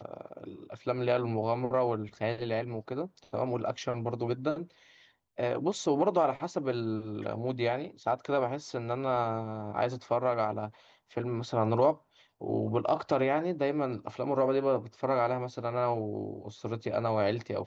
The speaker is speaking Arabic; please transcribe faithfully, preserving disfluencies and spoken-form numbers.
الافلام اللي هي المغامره والخيال العلمي وكده، تمام، والاكشن برضو جدا. آه، بص، وبرضه على حسب المود يعني. ساعات كده بحس ان انا عايز اتفرج على فيلم مثلا رعب، وبالاكتر يعني دايما افلام الرعب دي بتفرج عليها مثلا انا واسرتي، انا وعيلتي او